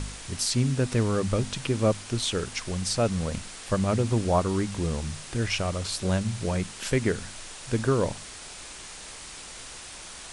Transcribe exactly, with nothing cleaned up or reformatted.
It seemed that they were about to give up the search when suddenly, from out of the watery gloom, there shot a slim white figure, the girl.